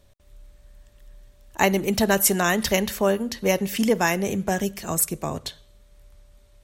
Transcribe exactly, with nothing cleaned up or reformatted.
Einem internationalen Trend folgend werden viele Weine im Barrique ausgebaut.